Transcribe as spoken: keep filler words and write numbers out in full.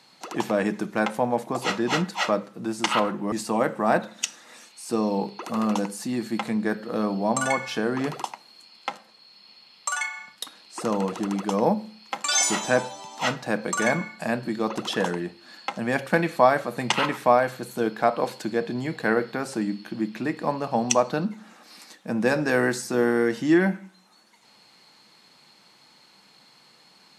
If I hit the platform, of course I didn't, but this is how it works. You saw it, right? So uh, let's see if we can get uh, one more cherry. So here we go. So tap and tap again, and we got the cherry. And we have twenty-five. I think twenty-five is the cutoff to get a new character. So you we click on the home button, and then there is uh, here